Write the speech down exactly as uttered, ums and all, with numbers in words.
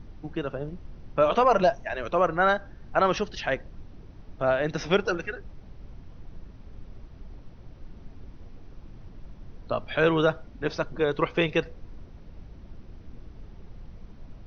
وكده فاهمني. فيعتبر لا يعني يعتبر ان انا انا ما شفتش حاجه. فانت سافرت قبل كده؟ طب حلو، ده نفسك تروح فين كده؟